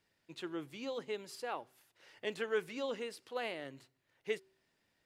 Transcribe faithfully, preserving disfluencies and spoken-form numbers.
to reveal himself and to reveal his plan, his